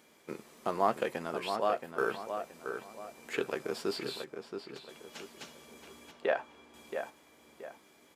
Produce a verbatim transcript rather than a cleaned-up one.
unlock like another unlock slot like another for, slot for shit like this. This is like this. This is like this. Yeah. Yeah.